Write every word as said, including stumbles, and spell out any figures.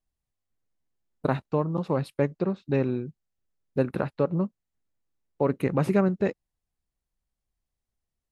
trastornos o espectros del, del trastorno, porque básicamente